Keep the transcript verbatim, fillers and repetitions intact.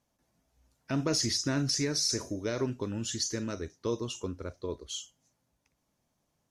Ambas instancias se jugaron con un sistema de todos contra todos.